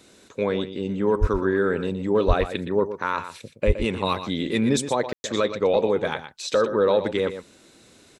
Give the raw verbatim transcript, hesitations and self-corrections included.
point in your career and in your life and your path in hockey. In this podcast, we like to go all the way back, start where it all began.